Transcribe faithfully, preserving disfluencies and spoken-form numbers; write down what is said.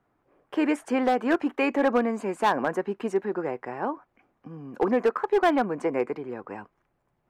케이비에스 제일 라디오 빅데이터를 보는 세상, 먼저 빅퀴즈 풀고 갈까요? 음, 오늘도 커피 관련 문제 내드리려고요.